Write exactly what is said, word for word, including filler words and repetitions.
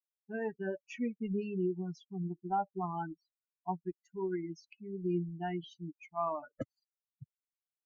Further, Truganini was from the bloodlines of Victoria's Kulin Nation tribes.